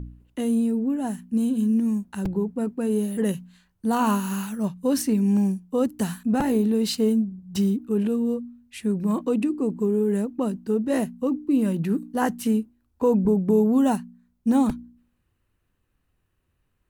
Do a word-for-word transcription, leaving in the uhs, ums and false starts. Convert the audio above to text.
ẹyin wúrà ní inú àgò pẹ́pẹ́yẹ rẹ̀ láàárọ̀, ó sì mú un, ó tà á. Báyìí ló ṣe di olówó, ṣùgbọ́n ojúkòkòrò rẹ̀ pọ̀ tó bẹ́ẹ̀ ó gbìyànjú láti kó gbogbo wúrà náà